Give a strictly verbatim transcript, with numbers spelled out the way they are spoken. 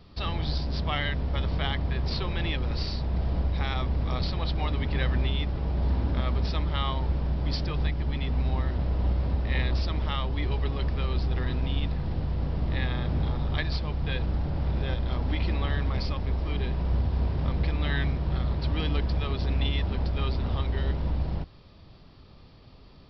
The song was inspired by the fact that so many of us have uh, so much more than we could ever need, uh, but somehow we still think that we need more, and somehow we overlook those that are in need. And uh, I just hope that that uh, we can learn, myself included, um, can learn uh, to really look to those in need, look to those in hunger,